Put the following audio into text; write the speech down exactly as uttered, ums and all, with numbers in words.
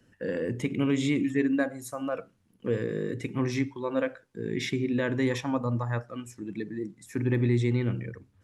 Eee, teknoloji üzerinden insanlar, eee, teknolojiyi kullanarak, eee, şehirlerde yaşamadan da hayatlarını sürdürülebilir sürdürebileceğine inanıyorum.